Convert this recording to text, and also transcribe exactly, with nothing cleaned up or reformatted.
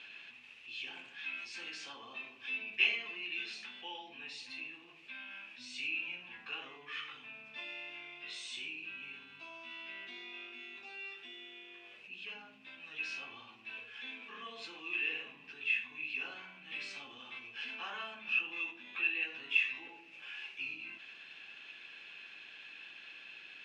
Я зарисовал белый лист полностью синим горошком, синим. Я нарисовал розовую ленточку, я нарисовал оранжевую клеточку и